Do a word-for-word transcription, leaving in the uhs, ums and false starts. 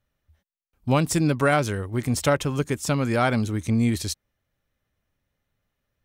Once in the browser, we can start to look at some of the items we can use to